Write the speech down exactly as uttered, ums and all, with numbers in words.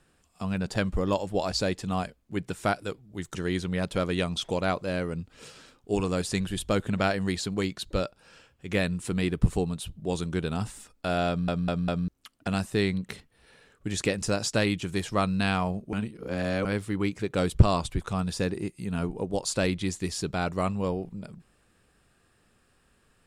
I'm going to temper a lot of what I say tonight with the fact that we've got injuries and we had to have a young squad out there and all of those things we've spoken about in recent weeks. But again, for me, the performance wasn't good enough. Um, um, and I think we're just getting to that stage of this run now. When uh, every week that goes past, we've kind of said, you know, at what stage is this a bad run? Well, no.